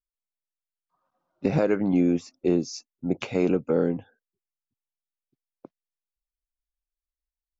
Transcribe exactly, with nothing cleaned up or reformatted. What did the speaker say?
The head of news is Michaela Byrne.